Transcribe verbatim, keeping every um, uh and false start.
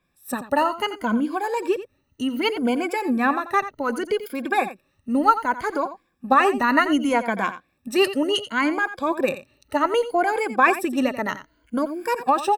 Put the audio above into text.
ᱥᱟᱯᱲᱟᱣ ᱟᱠᱟᱱ ᱠᱟᱹᱢᱤ ᱦᱚᱨᱟ ᱞᱟᱹᱜᱤᱫ ᱤᱵᱷᱮᱱᱴ ᱢᱮᱱᱮᱡᱟᱨ ᱧᱟᱢ ᱟᱠᱟᱫ ᱯᱚᱡᱤᱴᱤᱵᱷ ᱯᱷᱤᱰᱵᱮᱠ ᱱᱚᱣᱟ ᱠᱟᱛᱷᱟ ᱫᱚ ᱵᱟᱭ ᱫᱟᱱᱟᱝ ᱤᱫᱤ ᱟᱠᱟᱫᱟ ᱡᱮ ᱩᱱᱤ ᱟᱭᱢᱟ ᱛᱷᱚᱠ ᱨᱮ ᱠᱟᱹᱢᱤ ᱠᱚᱨᱟᱣ ᱨᱮ ᱵᱟᱭ ᱥᱤᱜᱤᱞ ᱟᱠᱟᱱᱟ ᱾ ᱱᱚᱝᱠᱟᱱ ᱚᱥᱚᱝ